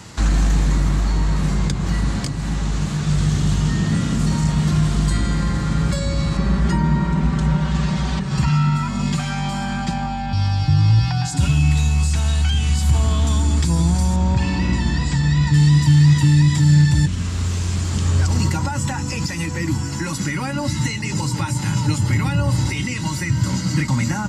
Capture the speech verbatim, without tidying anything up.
Los peruanos tenemos pasta. Los peruanos tenemos esto. Recomendada.